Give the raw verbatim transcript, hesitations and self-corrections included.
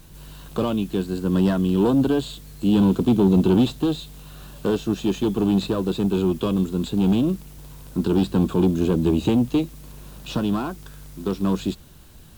Cròniques des de Miami i Londres, i en el capítol d'entrevistes, Associació Provincial de Centres Autònoms d'Ensenyament, entrevista amb Felip Josep de Vicente, Sony Mac, dos nou sis...